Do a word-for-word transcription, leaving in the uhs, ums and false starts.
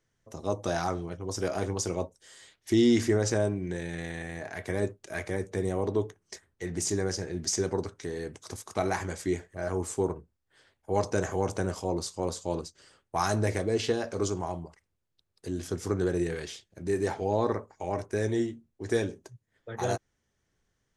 غطى يا عم، اكل مصري، اكل مصري غطى. في في مثلا آه، اكلات اكلات تانية برضك. البسله مثلا، البسله برضك آه، بقطع قطع اللحمه فيها، يعني هو الفرن حوار تاني، حوار تاني خالص خالص خالص. وعندك يا باشا الرز المعمر اللي في الفرن البلدي يا باشا، دي دي حوار حوار تاني وتالت. ده على جامد.